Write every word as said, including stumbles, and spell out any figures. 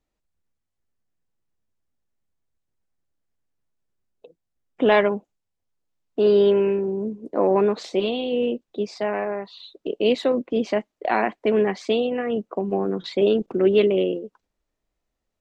Claro. Y, mm, o no sé, quizás eso, quizás hazte una cena y como, no sé, inclúyele,